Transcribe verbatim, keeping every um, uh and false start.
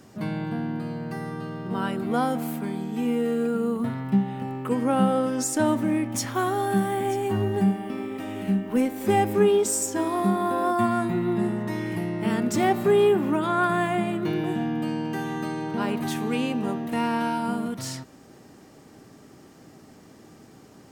My love for you grows over time with every song and every rhyme. I dream about